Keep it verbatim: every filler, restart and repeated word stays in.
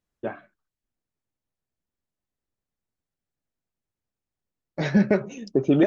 Dạ. Thì thì biết